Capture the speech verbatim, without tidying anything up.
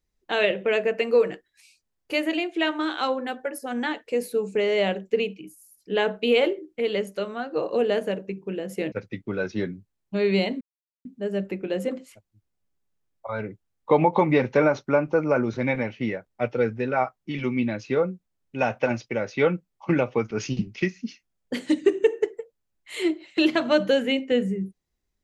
A ver, por acá tengo una. ¿Qué se le inflama a una persona que sufre de artritis? ¿La piel, el estómago o las articulaciones? Articulación. Muy bien, las articulaciones. A ver, ¿cómo convierten las plantas la luz en energía? ¿A través de la iluminación, la transpiración o la fotosíntesis? La fotosíntesis.